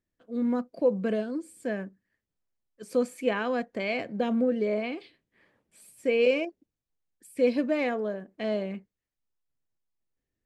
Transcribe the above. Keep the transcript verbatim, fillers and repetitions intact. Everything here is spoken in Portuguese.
uma cobrança social até da mulher ser ser bela. É.